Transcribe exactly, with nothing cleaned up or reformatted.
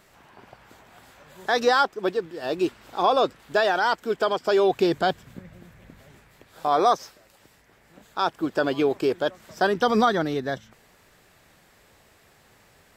Egi át, vagy Egi, hallod? Dejan, átküldtem azt a jó képet. Hallasz? Átküldtem egy jó képet. Szerintem az nagyon édes.